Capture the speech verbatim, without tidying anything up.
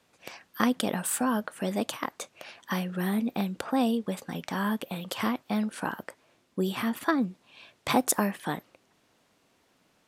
I get a frog for the cat. I run and play with my dog and cat and frog. We have fun. Pets are fun.